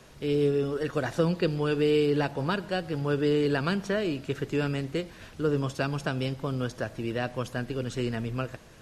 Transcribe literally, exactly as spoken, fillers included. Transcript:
eh, el corazón que mueve la comarca, que mueve La Mancha y que efectivamente lo demostramos también con nuestra actividad constante y con ese dinamismo.